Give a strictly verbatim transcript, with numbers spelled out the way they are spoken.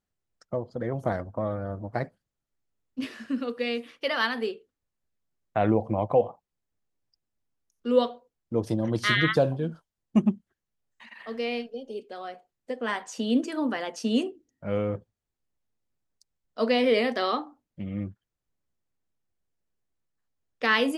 Không, cái đấy không phải một, con- một cách. Ok, thế đáp án là gì? Là luộc nó cậu ạ. Luộc. Luộc thì nó mới À, chín được chân chứ. ok, thế thì rồi. Tức là chín chứ không phải là chín. Ờ. Ok, thế đấy là tớ. Ừ. Cái